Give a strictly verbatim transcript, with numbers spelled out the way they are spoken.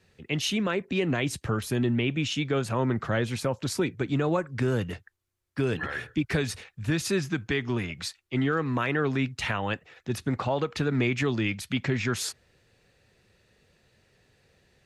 And she might be a nice person, and maybe she goes home and cries herself to sleep. But you know what? Good. Good. Right. Because this is the big leagues, and you're a minor league talent that's been called up to the major leagues because you're